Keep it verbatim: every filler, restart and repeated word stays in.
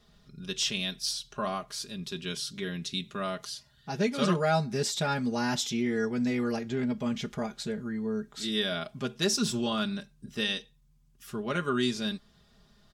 the chance procs into just guaranteed procs. I think it was so around this time last year when they were like doing a bunch of proc set reworks. Yeah, but this is one that, for whatever reason,